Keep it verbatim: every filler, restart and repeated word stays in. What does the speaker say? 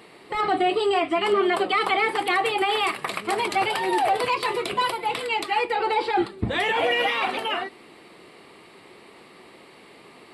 पिता को देखेंगे, जगन हम को क्या करे तो क्या भी नहीं है, हमें जगन तेलुगुदेशम के पिता को देखेंगे। जय तेलुगुदेशम।